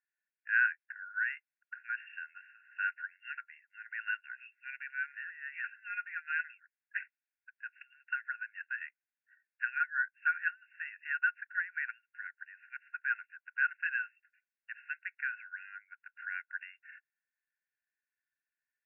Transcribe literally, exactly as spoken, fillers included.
Yeah, great question. This is Seth from Wannabe, Wannabe Lancers. Wannabe Lancers? Yeah, yeah, yeah. Wannabe a landlord. It's a little tougher than you think. However, so L L Cs, yeah, that's a great way to hold properties. What's the benefit? The benefit is if something goes wrong with the property,